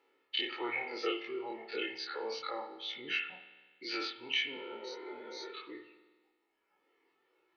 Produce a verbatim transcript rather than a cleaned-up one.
Чи твоя незрадлива материнська ласкава усмішка і засмучена на стіні сахви?